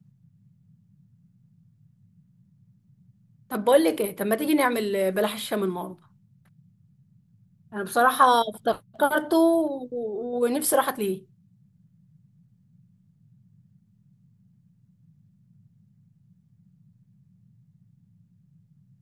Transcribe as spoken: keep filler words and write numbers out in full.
طب بقول لك ايه، طب ما تيجي نعمل بلح الشام النهارده؟ انا بصراحه افتكرته و- ونفسي راحت ليه.